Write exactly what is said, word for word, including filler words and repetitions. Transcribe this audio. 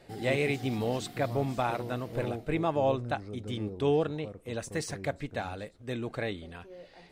Gli aerei di Mosca bombardano per la prima volta i dintorni e la stessa capitale dell'Ucraina.